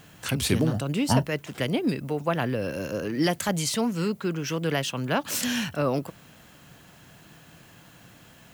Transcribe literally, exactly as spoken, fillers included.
Crêpes, c'est bon. Bien entendu, hein. Ça peut être toute l'année, mais bon, voilà, le, la tradition veut que le jour de la Chandeleur, euh, on